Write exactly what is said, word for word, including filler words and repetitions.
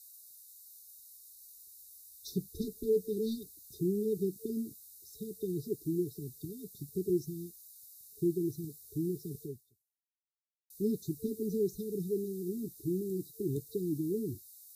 집합부에 등록했던 사업장에서 등록사업자, 집합공사, 공동사, 등록사업자 있죠. 이 집합공사의 사업을 하려면 등록했던 업장들은